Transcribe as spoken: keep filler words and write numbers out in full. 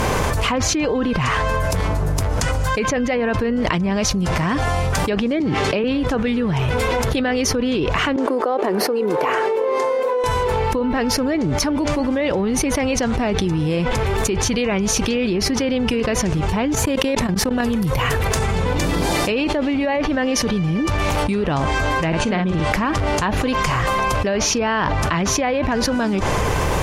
다시 오리라. 애청자 여러분 안녕하십니까? 여기는 에이더블유알 희망의 소리 한국어 방송입니다. 본 방송은 천국 복음을 온 세상에 전파하기 위해 제칠 일 안식일 예수재림교회가 설립한 세계 방송망입니다. 에이더블유알 희망의 소리는 유럽, 라틴 아메리카, 아프리카, 러시아, 아시아의 방송망을